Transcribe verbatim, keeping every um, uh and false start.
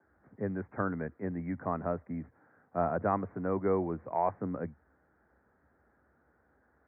in this tournament in the Yukon Huskies. Uh, Adama Sanogo was awesome.